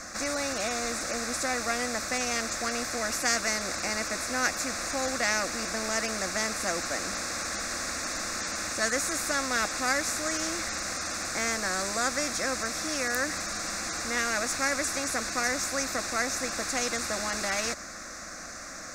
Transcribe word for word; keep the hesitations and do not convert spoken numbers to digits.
doing is, is we started running the fan twenty-four seven, and if it's not too cold out, we've been letting the vents open. So this is some uh, parsley and uh, lovage over here. Now I was harvesting some parsley for parsley potatoes the one day.